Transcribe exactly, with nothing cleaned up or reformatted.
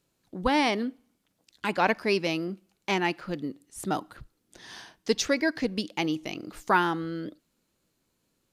when I got a craving and I couldn't smoke. The trigger could be anything from